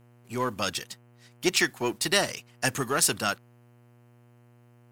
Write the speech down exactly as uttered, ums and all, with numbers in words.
your budget. Get your quote today at progressive dot com.